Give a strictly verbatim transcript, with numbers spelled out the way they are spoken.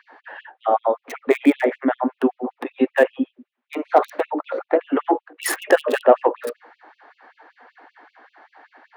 अ, जो daily life में हम दूध, ये दही, इन सब से तो कर सकते हैं, लोग इसकी तरफ ज़्यादा फ़ोकस